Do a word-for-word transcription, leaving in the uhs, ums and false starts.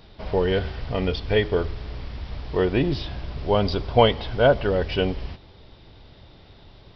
for you on this paper, where these ones that point that direction